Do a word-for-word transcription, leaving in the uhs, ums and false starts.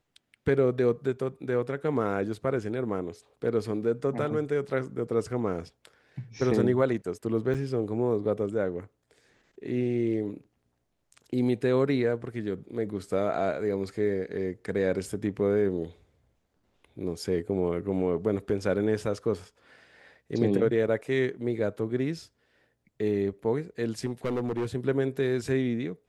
pero de, o- de, to- de otra camada, ellos parecen hermanos, pero son de Ajá. totalmente de otras, de otras camadas, pero son Sí. igualitos, tú los ves y son como dos gotas de agua. Y, y mi teoría, porque yo me gusta, ah, digamos que eh, crear este tipo de, no sé, como, como, bueno, pensar en esas cosas. Y mi Sí. teoría era que mi gato gris, eh, pues, él sim- cuando murió simplemente se dividió.